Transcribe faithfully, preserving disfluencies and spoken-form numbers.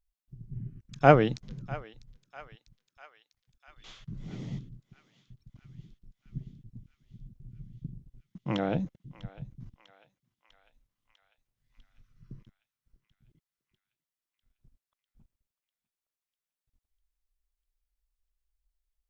Ah oui, ah oui, ah oui, ah oui, ah oui, ouais, ouais, ouais,